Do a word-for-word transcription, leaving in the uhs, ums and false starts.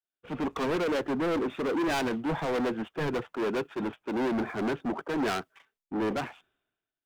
في القاهرة الاعتداء الإسرائيلي على الدوحة والذي استهدف قيادات فلسطينية من حماس مجتمعة لبحث